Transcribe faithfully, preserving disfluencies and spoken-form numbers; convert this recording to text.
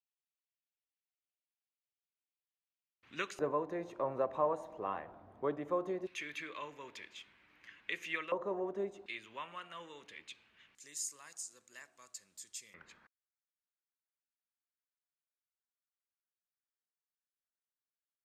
Look at the voltage on the power supply. We defaulted to two volt voltage. If your local voltage is one hundred ten voltage, please slide the black button to change.